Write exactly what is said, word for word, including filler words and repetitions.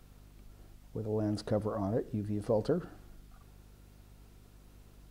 with a lens cover on it, U V filter.